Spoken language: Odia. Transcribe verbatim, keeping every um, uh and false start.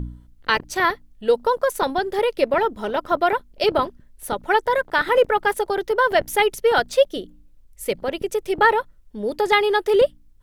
ଆଚ୍ଛା, ଲୋକଙ୍କ ସମ୍ବନ୍ଧରେ କେବଳ ଭଲ ଖବର ଏବଂ ସଫଳତାର କାହାଣୀ ପ୍ରକାଶ କରୁଥିବା ୱେବ୍‌ସାଇଟ୍ସ ବି ଅଛି କି? ସେପରି କିଛି ଥିବାର ମୁଁ ତ ଜାଣି ନଥିଲି।